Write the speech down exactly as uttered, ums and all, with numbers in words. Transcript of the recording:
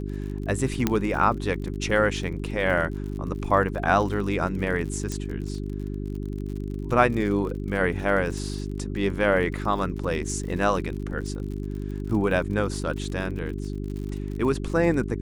as if he were the object of cherishing care on the part of elderly unmarried sisters. But I knew Mary Harris to be a very commonplace, inelegant person, who would have no such standards. It was plain that the